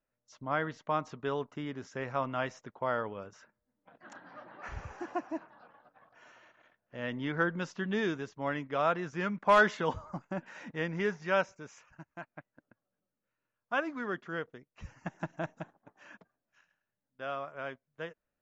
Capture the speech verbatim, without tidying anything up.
It's my responsibility to say how nice the choir was. And you heard Mister New this morning. God is impartial in His justice. I think we were terrific. No, I, they,